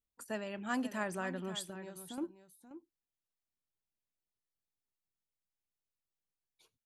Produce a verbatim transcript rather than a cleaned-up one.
severim. Hangi evet, tarzlardan hangi hoşlanıyorsun? hoşlanıyorsun?